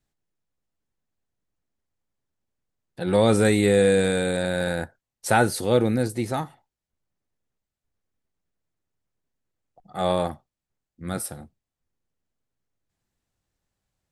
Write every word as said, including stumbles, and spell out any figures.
اللي هو زي آه، سعد الصغير والناس دي، صح؟ اه، مثلا.